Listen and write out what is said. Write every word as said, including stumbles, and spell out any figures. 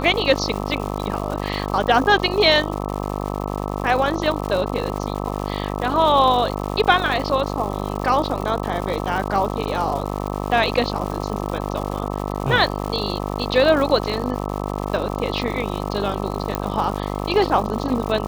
我给你一个情境题好了。好，假设今天台湾是用德铁的系统，然后一般来说从高雄到台北搭高铁要大概一个小时四十分钟嘛。嗯、那你你觉得如果今天是德铁去运营这段路线的话，一个小时四十分